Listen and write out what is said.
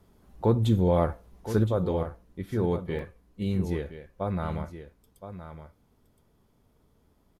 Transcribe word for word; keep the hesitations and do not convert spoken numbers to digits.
Кот-д'Ивуар, Сальвадор, Эфиопия, Индия, Панама.